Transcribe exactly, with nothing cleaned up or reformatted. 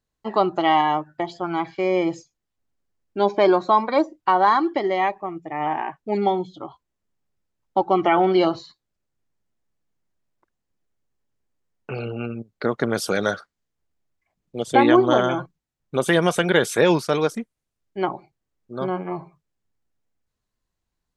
contra personajes, no sé, los hombres, Adán pelea contra un monstruo o contra un dios. Mm, creo que me suena. No se Está muy llama, bueno. no se llama Sangre de Zeus, algo así, No, ¿no? no, no.